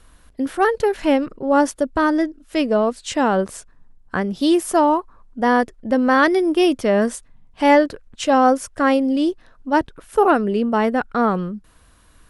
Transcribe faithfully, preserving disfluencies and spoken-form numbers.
In front of him was the pallid figure of Charles, and he saw that the man in gaiters held Charles kindly but firmly by the arm.